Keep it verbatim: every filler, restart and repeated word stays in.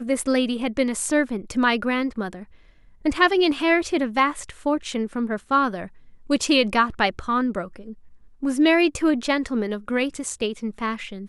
This lady had been a servant to my grandmother, and having inherited a vast fortune from her father, which he had got by pawnbroking, was married to a gentleman of great estate and fashion.